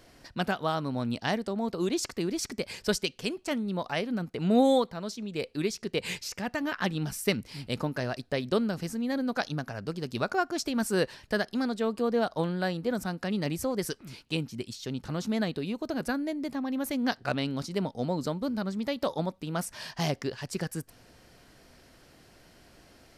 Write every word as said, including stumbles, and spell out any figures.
またワームモンに会えると思うと嬉しくて嬉しくて、そしてケンちゃんにも会えるなんてもう楽しみで嬉しくて仕方がありません。えー、今回は一体どんなフェスになるのか今からドキドキワクワクしています。ただ今の状況ではオンラインでの参加になりそうです。現地で一緒に楽しめないということが残念でたまりませんが、画面越しでも思う存分楽しみたいと思っています。早くはちがつ